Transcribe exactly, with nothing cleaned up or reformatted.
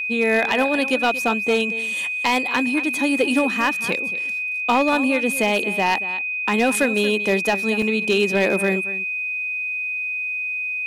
here. I don't want to give up something. And I'm here to tell you that you don't have to. All I'm here to say is that I know for me, there's definitely going to be days where I over